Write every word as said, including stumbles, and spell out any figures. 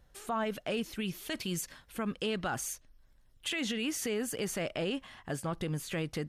five A three thirties from Airbus. Treasury says S A A has not demonstrated